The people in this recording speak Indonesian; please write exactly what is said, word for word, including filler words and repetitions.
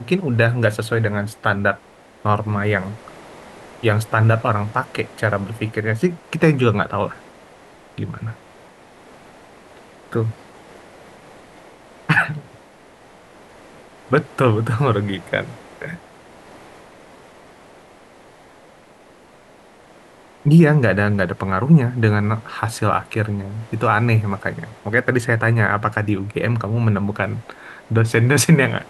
Mungkin udah nggak sesuai dengan standar norma yang yang standar orang pakai cara berpikirnya sih, kita juga nggak tahu lah gimana tuh. Betul betul merugikan. Iya, nggak ada nggak ada pengaruhnya dengan hasil akhirnya. Itu aneh makanya. Makanya tadi saya tanya, apakah di U G M kamu menemukan dosen-dosen yang